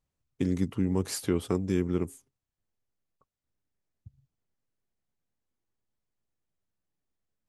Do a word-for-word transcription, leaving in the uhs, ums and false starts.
ilgi duymak istiyorsan diyebilirim.